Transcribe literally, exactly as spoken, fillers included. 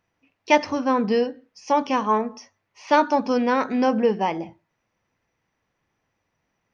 quatre-vingt-deux, cent quarante Saint-Antonin-Nobleval